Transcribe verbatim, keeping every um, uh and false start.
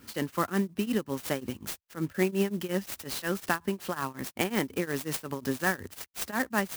for unbeatable savings. From premium gifts to show-stopping flowers and irresistible desserts, start by